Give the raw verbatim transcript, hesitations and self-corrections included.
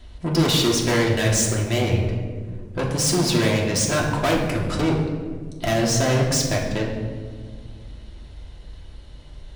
The dish is very nicely made, but the suzerain is not quite complete, as I expected.